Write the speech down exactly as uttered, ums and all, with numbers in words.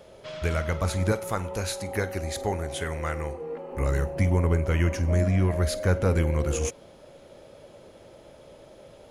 de la capacidad fantástica que dispone el ser humano. Radioactivo noventa y ocho y medio rescata de uno de sus